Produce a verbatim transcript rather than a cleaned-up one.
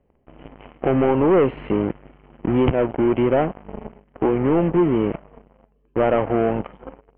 umuntu wese yinagurira ku nyumbu ye, barahunga.